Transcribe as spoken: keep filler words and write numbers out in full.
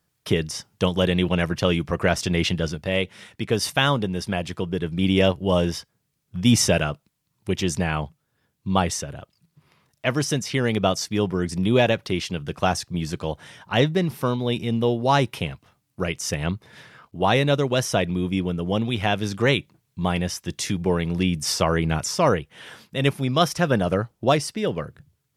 Kids, don't let anyone ever tell you procrastination doesn't pay, because found in this magical bit of media was the setup, which is now my setup. Ever since hearing about Spielberg's new adaptation of the classic musical, I've been firmly in the why camp, writes Sam. Why another West Side movie when the one we have is great, minus the two boring leads, sorry not sorry? And if we must have another, why Spielberg?